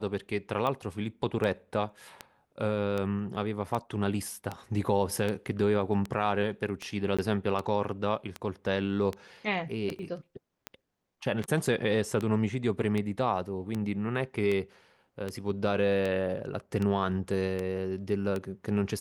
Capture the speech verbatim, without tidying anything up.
perché tra l'altro Filippo Turetta ehm, aveva fatto una lista di cose che doveva comprare per uccidere, ad esempio la corda, il coltello, Eh, e capito. cioè nel senso è, è stato un omicidio premeditato, quindi non è che eh, si può dare l'attenuante del, che che non c'è